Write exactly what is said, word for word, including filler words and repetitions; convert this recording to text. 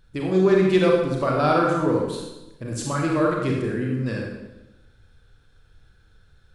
The only way to get up is by ladders or ropes, and it's mighty hard to get there even then.